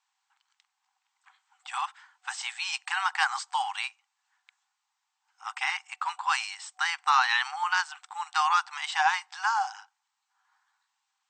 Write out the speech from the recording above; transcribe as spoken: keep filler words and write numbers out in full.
شوف فسيفي كل ما كان اسطوري اوكي يكون كويس. طيب طبعا يعني مو لازم تكون دورات معيشة هاي، لا